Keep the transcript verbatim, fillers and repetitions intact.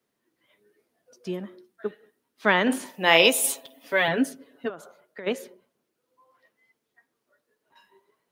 Deanna. Oop. Friends. Nice. Friends. Who else? Grace.